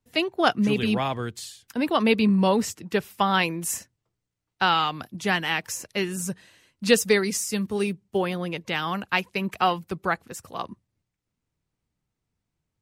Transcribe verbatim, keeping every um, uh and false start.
I think what Julia maybe Roberts. I think what maybe most defines um, Gen X is just very simply boiling it down. I think of The Breakfast Club.